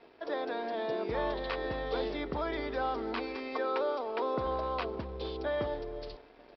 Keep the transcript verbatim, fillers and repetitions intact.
When she put it on me, oh, hey.